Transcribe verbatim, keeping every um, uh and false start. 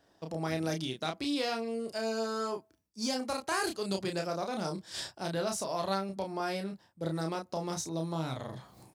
pemain lagi. Tapi yang uh, yang tertarik untuk pindah ke Tottenham adalah seorang pemain bernama Thomas Lemar.